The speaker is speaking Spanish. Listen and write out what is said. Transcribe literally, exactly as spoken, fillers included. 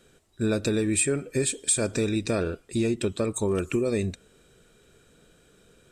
La televisión es satelital y hay total cobertura de internet.